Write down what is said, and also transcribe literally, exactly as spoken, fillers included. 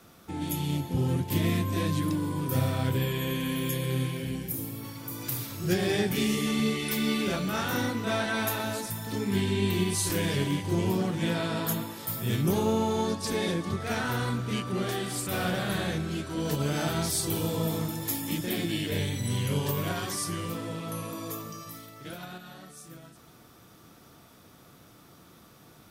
Y porque te ayudaré, de vida mandarás tu misericordia, de noche tu cántico estará en mi corazón, y te diré mi oración.